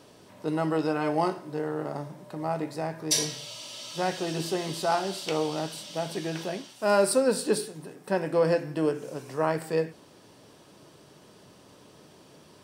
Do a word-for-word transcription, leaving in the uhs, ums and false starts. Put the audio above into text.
the number that I want. They're uh, come out exactly the, exactly the same size, so that's that's a good thing. Uh, so let's just kind of go ahead and do a, a dry fit.